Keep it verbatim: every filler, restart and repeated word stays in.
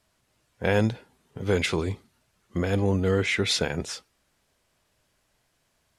And, eventually, man will nourish your sands.